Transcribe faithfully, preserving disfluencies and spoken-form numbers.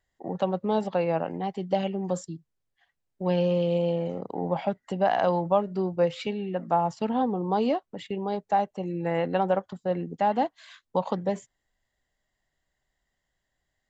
وطماطمية صغيرة انها تديها لون بسيط. و... وبحط بقى، وبرضو بشيل بعصرها من المية، بشيل المية بتاعت ال- اللي انا ضربته في البتاع ده، واخد بس.